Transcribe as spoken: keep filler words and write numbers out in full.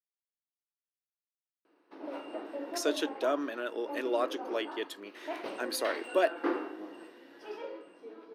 Such a dumb and illogical idea to me. I'm sorry, but